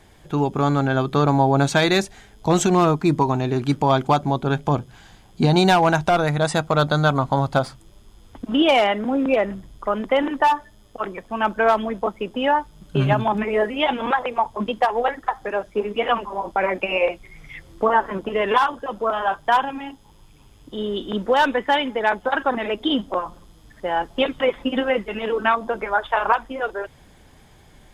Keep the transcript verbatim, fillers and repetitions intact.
Estuvo probando en el Autódromo Buenos Aires con su nuevo equipo, con el equipo Alquat Motorsport. Yanina, buenas tardes, gracias por atendernos, ¿cómo estás? Bien, muy bien, contenta porque fue una prueba muy positiva. Llegamos uh-huh. mediodía, nomás dimos poquitas vueltas, pero sirvieron como para que pueda sentir el auto, pueda adaptarme y, y pueda empezar a interactuar con el equipo. O sea, siempre sirve tener un auto que vaya rápido, pero